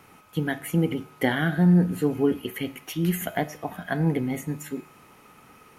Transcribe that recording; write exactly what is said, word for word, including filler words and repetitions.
Die Maxime liegt darin, sowohl effektiv als auch angemessen zu